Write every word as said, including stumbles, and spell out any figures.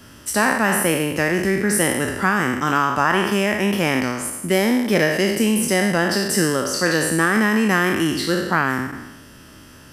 Start by saving thirty-three percent with Prime on all body care and candles. Then get a fifteen stem bunch of tulips for just nine ninety-nine each with Prime.